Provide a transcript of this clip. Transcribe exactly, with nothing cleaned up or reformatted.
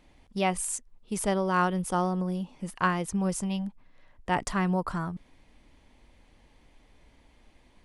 "Yes," he said aloud and solemnly, his eyes moistening, "that time will come."